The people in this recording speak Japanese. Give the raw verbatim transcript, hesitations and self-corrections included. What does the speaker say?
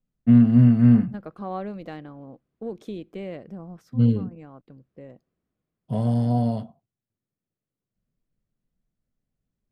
うんうんなんか変わるみたいなのをを聞いて、で、あ、うん。そうなんうん。やって思って。ああ。